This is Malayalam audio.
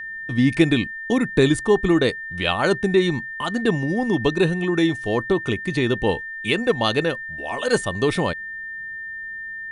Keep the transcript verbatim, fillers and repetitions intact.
വീക്കെൻഡിൽ ഒരു ടെലിസ്കോപ്പിലൂടെ വ്യാഴത്തിന്റെയും അതിന്റെ മൂന്ന് ഉപഗ്രഹങ്ങളുടെയും ഫോട്ടോ ക്ലിക്ക് ചെയ്തപ്പോ എന്റെ മകന് വളരെ സന്തോഷമായി.